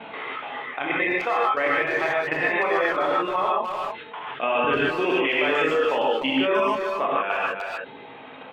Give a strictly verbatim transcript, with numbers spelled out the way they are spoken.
I mean, they suck, right? And, and then what it does as well, uh, there's this little game editor called Pico.